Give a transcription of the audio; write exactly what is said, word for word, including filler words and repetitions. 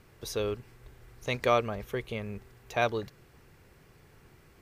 episode. Thank God my freaking tablet